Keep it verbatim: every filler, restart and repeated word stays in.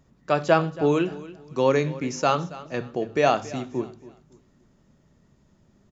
Kacang Pool, Goreng Pisang, and Popiah Seafood.